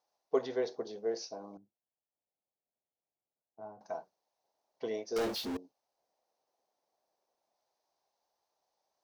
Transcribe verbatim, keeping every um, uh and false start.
Por divers, por diversão. Ah, tá. Clientes antigos.